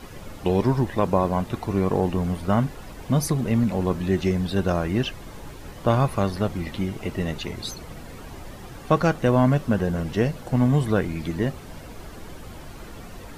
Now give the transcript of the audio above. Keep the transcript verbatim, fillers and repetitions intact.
doğru ruhla bağlantı kuruyor olduğumuzdan nasıl emin olabileceğimize dair daha fazla bilgi edineceğiz. Fakat devam etmeden önce konumuzla ilgili